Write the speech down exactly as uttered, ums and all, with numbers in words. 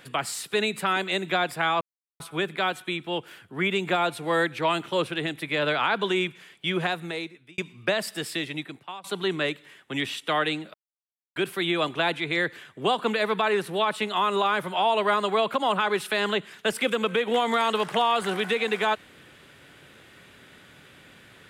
by spending time in God's house, with God's people, reading God's word, drawing closer to him together. I believe you have made the best decision you can possibly make when you're starting. Good for you. I'm glad you're here. Welcome to everybody that's watching online from all around the world. Come on, Highridge family. Let's give them a big warm round of applause as we dig into God.